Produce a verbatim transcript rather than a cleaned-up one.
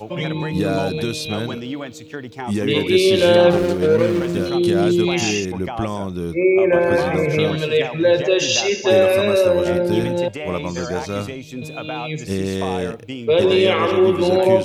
Il y a deux semaines, il y a eu la décision de l'ONU qui a adopté le plan de président Trump et le Hamas l'a rejeté pour la bande de Gaza. Et, et d'ailleurs, aujourd'hui, vous accuse